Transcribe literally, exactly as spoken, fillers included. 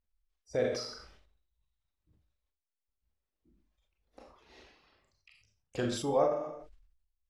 sept. Quelle sourate